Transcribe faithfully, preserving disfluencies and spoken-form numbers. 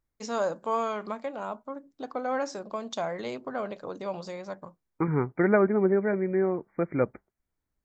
Eso por más que nada por la colaboración con Charlie y por la única última música que sacó. Ajá, pero la última música para mí medio fue flop.